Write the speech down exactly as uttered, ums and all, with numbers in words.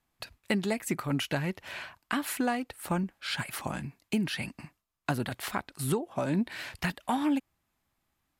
in Lexikon steht, Afleit von Scheifhollen in Schenken. Also das Fahrt so hollen, dat ordentlich